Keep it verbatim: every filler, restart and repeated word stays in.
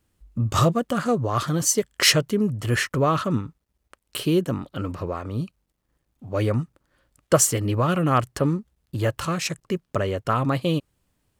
भवतः वाहनस्य क्षतिं दृष्ट्वाहं खेदम् अनुभवामि। वयं तस्य निवारणार्थं यथाशक्ति प्रयतामहे।